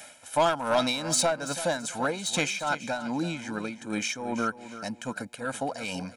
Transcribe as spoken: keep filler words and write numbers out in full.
The farmer on the inside of the fence raised his shotgun leisurely to his shoulder and took a careful aim.